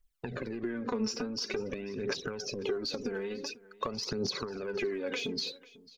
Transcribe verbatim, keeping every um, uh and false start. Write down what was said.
Equilibrium constants can be expressed in terms of the rate constants for elementary reactions.